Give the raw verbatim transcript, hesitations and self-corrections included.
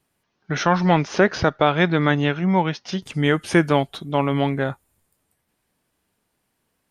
Le changement de sexe apparaît de manière humoristique mais obsédante dans le manga.